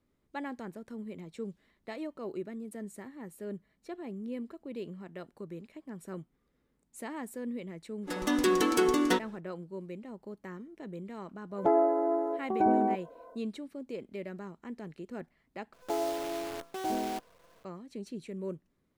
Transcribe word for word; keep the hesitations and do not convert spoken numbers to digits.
Ban An toàn giao thông huyện Hà Trung đã yêu cầu Ủy ban Nhân dân xã Hà Sơn chấp hành nghiêm các quy định hoạt động của bến khách ngang sông. Xã Hà Sơn, huyện Hà Trung có hai bến đò đang hoạt động gồm bến đò Cô Tám và bến đò Ba Bông. Hai bến đò này nhìn chung phương tiện đều đảm bảo an toàn kỹ thuật, đã có chứng chỉ chuyên môn.